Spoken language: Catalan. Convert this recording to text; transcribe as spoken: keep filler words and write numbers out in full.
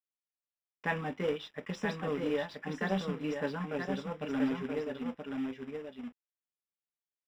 Tanmateix, aquestes teories encara són vistes en reserva per la majoria dels